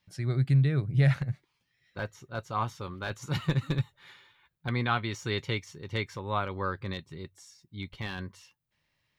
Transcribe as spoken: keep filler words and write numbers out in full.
see what we can do. Yeah. That's, that's awesome. That's, I mean, obviously it takes, it takes a lot of work, and it's, it's, you can't,